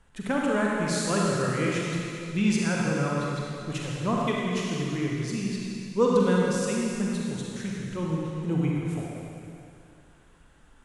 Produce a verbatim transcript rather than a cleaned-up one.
To counteract these slight variations, these abnormalities, which have not yet reached the degree of disease, will demand the same principles of treatment only in a weaker form.